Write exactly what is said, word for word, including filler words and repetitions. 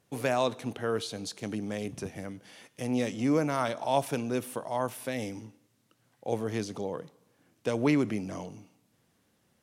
valid comparisons can be made to him. And yet you and I often live for our fame over his glory, that we would be known.